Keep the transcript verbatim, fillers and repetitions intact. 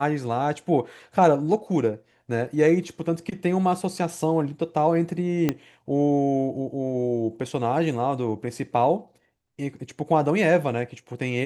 lá, tipo, cara, loucura, né? E aí, tipo, tanto que tem uma associação ali total entre o, o, o personagem lá do principal e, tipo, com Adão e Eva, né? Que, tipo, tem